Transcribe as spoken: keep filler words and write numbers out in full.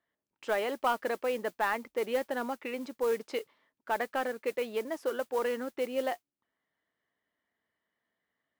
Trial பாக்குறப்ப இந்த pant தெரியாதனமா கிழிஞ்சு போயிடுச்சு. கடைக்காரர்கிட்ட என்ன சொல்ல போறேனோ தெரியல.